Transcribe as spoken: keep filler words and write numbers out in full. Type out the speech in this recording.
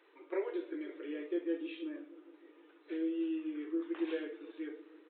Проводятся мероприятия годичные, и выделяются средства